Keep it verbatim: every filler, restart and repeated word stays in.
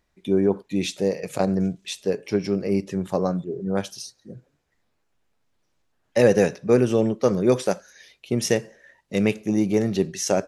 diyor. Yok diyor işte efendim işte çocuğun eğitimi falan diyor. Üniversitesi diyor. Evet evet böyle zorunluluktan da. Yoksa kimse emekliliği gelince bir saat